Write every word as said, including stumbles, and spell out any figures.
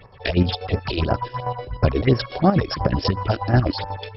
aged tequila, but it is quite expensive per ounce.